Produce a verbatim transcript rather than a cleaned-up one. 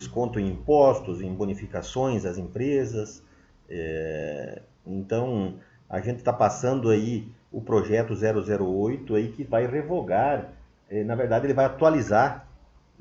desconto em impostos, em bonificações às empresas. É, então, a gente está passando aí o projeto zero zero oito aí, que vai revogar, é, na verdade ele vai atualizar